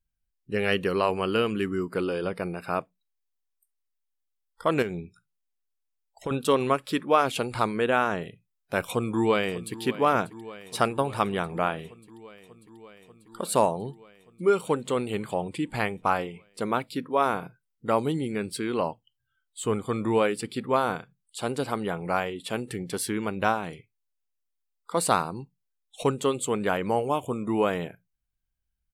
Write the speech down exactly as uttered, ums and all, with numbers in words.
ยังไงเดี๋ยวเรามาเริ่มรีวิวกันเลยแล้วกันนะครับข้อหนึ่งคนจนมักคิดว่าฉันทำไม่ได้แต่คนรวยจะคิดว่าฉันต้องทำอย่างไรข้อสองเมื่อคนจนเห็นของที่แพงไปจะมักคิดว่าเราไม่มีเงินซื้อหรอกส่วนคนรวยจะคิดว่าฉันจะทำอย่างไรฉันถึงจะซื้อมันได้ข้อสามคนจนส่วนใหญ่มองว่าคนรวย